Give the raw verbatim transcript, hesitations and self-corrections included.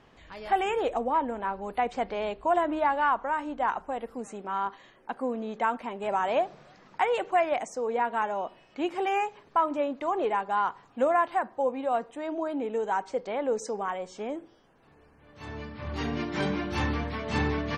ကလေးတွေအဝလွန်တာကိုတိုက်ဖြတ်တဲ့ကိုလံဘီယာကပရဟိတအဖွဲ့တစ်ခုစီမှာအကူအညီတောင်းခံခဲ့ပါတယ်။အဲ့ဒီအဖွဲ့ရဲ့အဆိုအရကတော့ဒီကလေးပေါင်ချိန်တိုးနေတာကလိုရာထက်ပိုပြီးတော့ကျွေးမွေးနေလို့သာဖြစ်တယ်လို့ဆိုပါတယ်ရှင်။